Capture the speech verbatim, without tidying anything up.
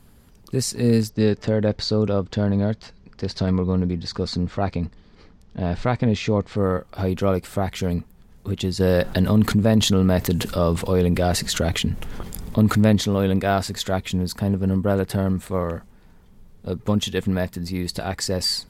This is the third episode of Turning Earth. This time we're going to be discussing fracking. Uh, fracking is short for hydraulic fracturing, which is a, an unconventional method of oil and gas extraction. Unconventional oil and gas extraction is kind of an umbrella term for a bunch of different methods used to access